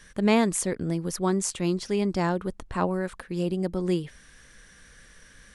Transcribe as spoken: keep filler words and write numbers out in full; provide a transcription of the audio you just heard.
The man certainly was one strangely endowed with the power of creating a belief.